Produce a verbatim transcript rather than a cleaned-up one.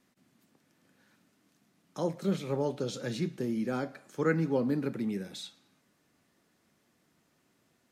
Altres revoltes a Egipte i Iraq foren igualment reprimides.